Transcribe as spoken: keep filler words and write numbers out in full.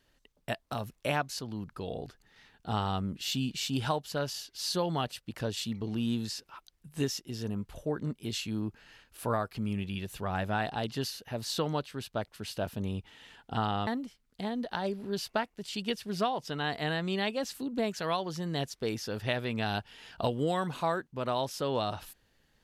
of absolute gold. Um, she she helps us so much because she believes this is an important issue for our community to thrive. I, I just have so much respect for Stephanie, um, and and I respect that she gets results. And I and I mean, I guess food banks are always in that space of having a a warm heart, but also a